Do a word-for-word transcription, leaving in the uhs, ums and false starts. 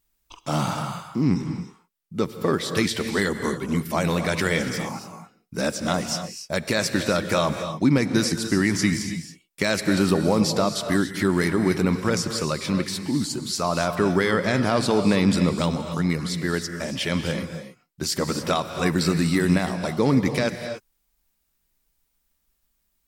Ah, mmm. The first taste of rare bourbon you finally got your hands on. That's nice. At Caskers dot com, we make this experience easy. Caskers is a one-stop spirit curator with an impressive selection of exclusive, sought-after, rare, and household names in the realm of premium spirits and champagne. Discover the top flavors of the year now by going to Caskers.